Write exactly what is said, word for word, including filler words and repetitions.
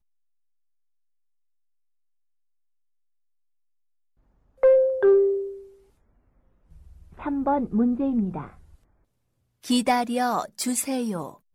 삼 번 문제입니다. 기다려 주세요.